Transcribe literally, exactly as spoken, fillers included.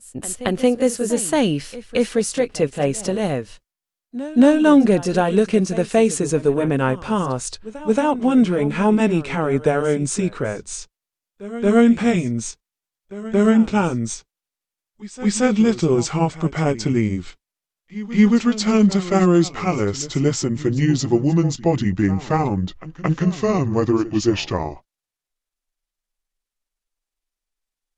and think this was a safe, if restrictive place to live. No longer did I look into the faces of the women I passed, without wondering how many carried their own secrets, their own pains, their own plans. We said little as half prepared to leave. He would return to Pharaoh's palace to listen for news of a woman's body being found, and confirm whether it was Ishtar.